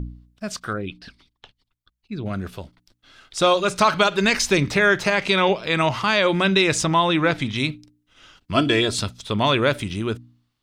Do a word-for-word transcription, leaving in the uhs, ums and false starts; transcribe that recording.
That's great. He's wonderful. So let's talk about the next thing. Terror attack in, o- in Ohio. Monday, a Somali refugee. Monday, a Somali refugee with